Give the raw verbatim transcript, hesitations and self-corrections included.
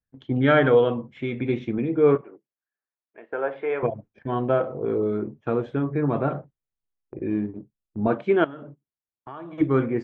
Kimya ile olan şey bileşimini gördüm. Mesela şey var. Şu anda e, çalıştığım firmada e, makinenin hangi bölgesi